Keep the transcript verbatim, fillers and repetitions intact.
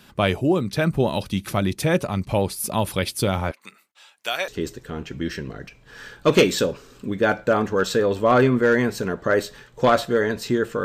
bei hohem Tempo auch die Qualität an Posts aufrechtzuerhalten. Case the contribution margin. Okay, so we got down to our sales volume variance and our price cost variance here for